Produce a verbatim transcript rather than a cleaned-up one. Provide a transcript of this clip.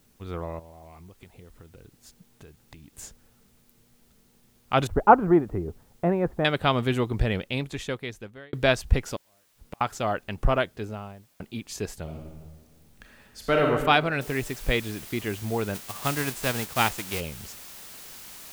I'm looking here for the the deets. I'll just I'll just read it to you. N E S Famicom: A Visual Compendium aims to showcase the very best pixel art, box art, and product design on each system. Spread over five hundred thirty-six pages, it features more than one hundred seventy classic games.